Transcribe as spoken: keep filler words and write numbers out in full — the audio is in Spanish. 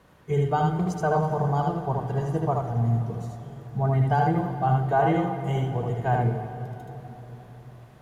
El banco estaba formado por tres departamentos: monetario, bancario e hipotecario.